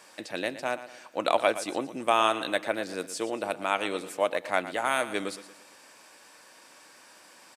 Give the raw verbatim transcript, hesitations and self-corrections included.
ein Talent hat. Und auch als sie unten waren in der Kanalisation, da hat Mario sofort erkannt, ja, wir müssen